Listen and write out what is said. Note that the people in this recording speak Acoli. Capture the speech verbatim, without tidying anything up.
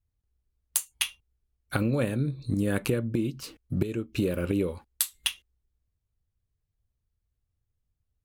Angwen nyaka ki abic bedo pyera aryo.